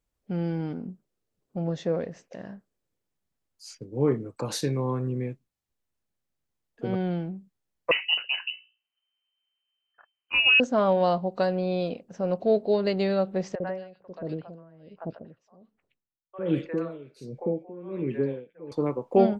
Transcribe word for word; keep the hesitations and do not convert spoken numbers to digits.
うん。面白いですね。すごい昔のアニメってうな、ん。プさんは他に、その高校で留学して大学とかで行かないかったですか？はい、行ってないですね。高校のみで、そうなんか高校うん。